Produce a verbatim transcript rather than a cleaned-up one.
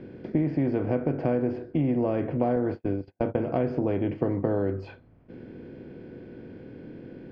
Species of hepatitis E-like viruses have been isolated from birds.